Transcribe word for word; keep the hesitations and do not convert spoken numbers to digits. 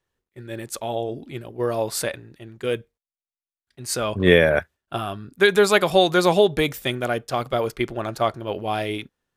and then it's all, you know, we're all set and, and good. And so, yeah, um, there, there's like a whole, there's a whole big thing that I talk about with people when I'm talking about why